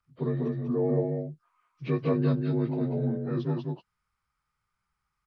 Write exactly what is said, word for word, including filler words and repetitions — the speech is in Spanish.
Por ejemplo, yo también tuve como esos